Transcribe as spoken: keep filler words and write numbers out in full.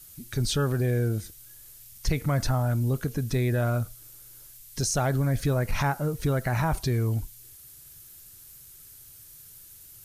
conservative, take my time, look at the data, decide when I feel like ha- feel like I have to.